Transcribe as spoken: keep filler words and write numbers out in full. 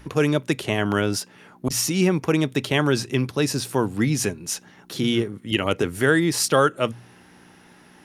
putting up the cameras. We see him putting up the cameras in places for reasons. He, you know, at the very start of